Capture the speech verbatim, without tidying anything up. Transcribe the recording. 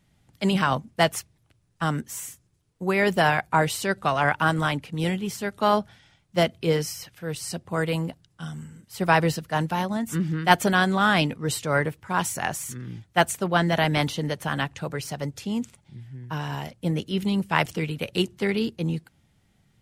anyhow, that's um, where the our circle, our online community circle that is for supporting um, survivors of gun violence, mm-hmm. that's an online restorative process. Mm. That's the one that I mentioned that's on October seventeenth mm-hmm. uh, in the evening, five thirty to eight thirty, and you